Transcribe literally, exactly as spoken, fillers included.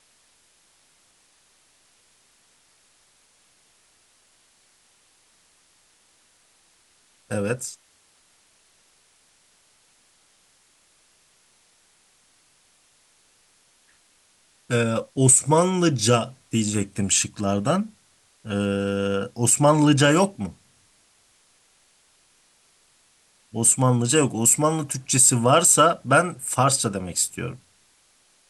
Evet. Ee, Osmanlıca diyecektim şıklardan. Ee, Osmanlıca yok mu? Osmanlıca yok. Osmanlı Türkçesi varsa ben Farsça demek istiyorum.